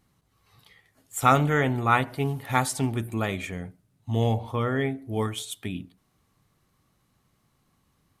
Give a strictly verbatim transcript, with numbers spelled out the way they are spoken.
Thunder and lightning hasten with leisure; more hurry, worse speed.